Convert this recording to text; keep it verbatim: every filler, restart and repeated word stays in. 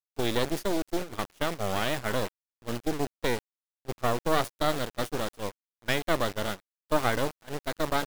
पयल्या दिसा उठून म्हापशां म्होवाळें हाडप म्हणजे लुकटे दुखावतो आसता नरकासुराचो मेळटा बाजारांत तो हाडप आनी ताका बांदप